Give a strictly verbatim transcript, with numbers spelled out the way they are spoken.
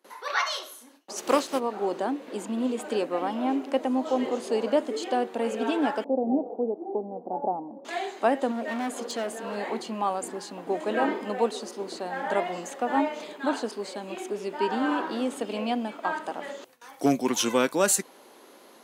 С прошлого года изменились требования к этому конкурсу, и ребята читают произведения, которые не входят в школьную программу. Поэтому у нас сейчас мы очень мало слышим Гоголя, но больше слушаем Драгунского, больше слушаем Экзюпери и современных авторов. Конкурс «Живая классика»